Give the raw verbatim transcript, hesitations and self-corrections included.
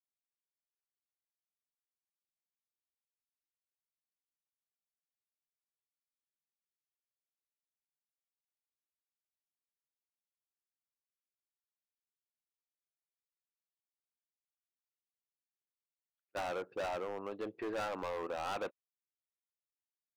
Claro, claro, uno ya empieza a madurar,